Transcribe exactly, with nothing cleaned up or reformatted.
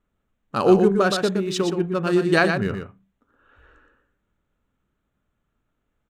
Ha, o, o gün başka bir iş, o günden hayır gelmiyor.